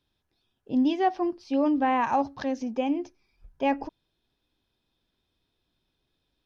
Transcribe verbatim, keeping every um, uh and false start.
In dieser Funktion war er auch Präsident der